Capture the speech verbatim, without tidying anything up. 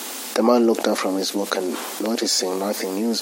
The man looked up from his book and, noticing nothing